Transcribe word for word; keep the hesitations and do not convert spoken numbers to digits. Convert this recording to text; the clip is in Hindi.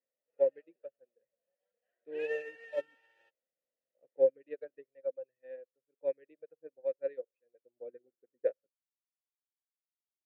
कॉमेडी पसंद है, तो हम कॉमेडी अगर देखने का मन है तो फिर कॉमेडी में तो फिर बहुत सारे ऑप्शन है, तुम बॉलीवुड पे भी जा सकते